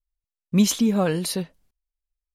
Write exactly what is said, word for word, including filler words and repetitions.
misligholdelse,